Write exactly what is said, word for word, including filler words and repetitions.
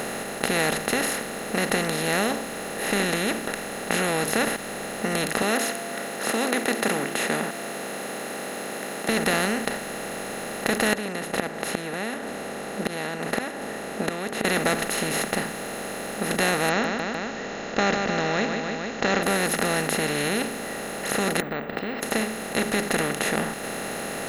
Кертис, Натаньел, Филипп, Джозеф, Николас, слуги Петруччо. Педант, Катарина Строптивая, Бьянка, дочери Баптиста. Вдова, портной, торговец галантереей, слуги Баптисты и Петруччо.